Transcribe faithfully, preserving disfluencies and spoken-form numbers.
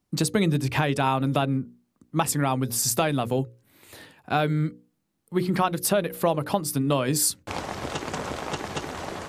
just bringing the decay down and then messing around with the sustain level, um, we can kind of turn it from a constant noise